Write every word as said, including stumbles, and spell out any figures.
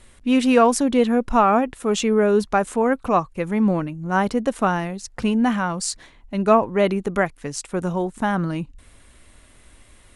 Beauty also did her part, for she rose by four o'clock every morning, lighted the fires, cleaned the house, and got ready the breakfast for the whole family.